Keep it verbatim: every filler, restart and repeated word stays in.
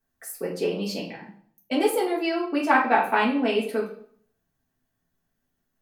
with Jamie Shaner. In this interview, we talk about finding ways to